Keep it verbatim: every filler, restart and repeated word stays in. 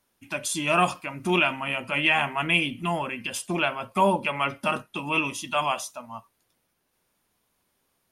peaks siia rohkem tulema ja ka jääma neid noori, kes tulevad kaugemalt Tartu võlusid avastama.